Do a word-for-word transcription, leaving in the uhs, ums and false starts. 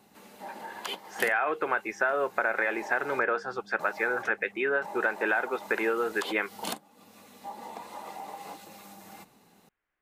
Se ha automatizado para realizar numerosas observaciones repetidas durante largos periodos de tiempo.